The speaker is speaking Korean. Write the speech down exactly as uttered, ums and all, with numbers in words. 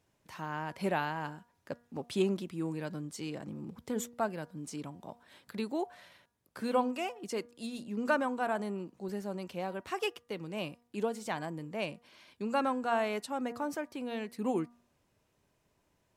다 대라. 그러니까 뭐 비행기 비용이라든지 아니면 뭐 호텔 숙박이라든지 이런 거. 그리고 그런 게 이제 이 윤가명가라는 곳에서는 계약을 파기했기 때문에 이루어지지 않았는데 윤가명가에 처음에 컨설팅을 들어올